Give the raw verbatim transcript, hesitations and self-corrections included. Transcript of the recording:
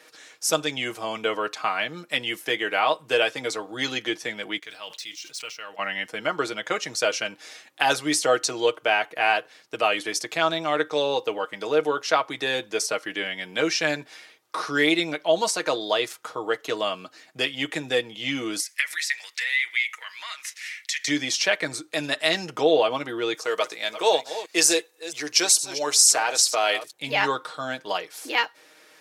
something you've honed over time and you've figured out that I think is a really good thing that we could help teach, especially our Wandering Aimfully members in a coaching session, as we start to look back at the values-based accounting article, the Working to Live workshop we did, the stuff you're doing in Notion, creating almost like a life curriculum that you can then use every single day, week, or month to do these check-ins. And the end goal, I want to be really clear about the end goal, is that you're just more satisfied in yeah. your current life. Yeah.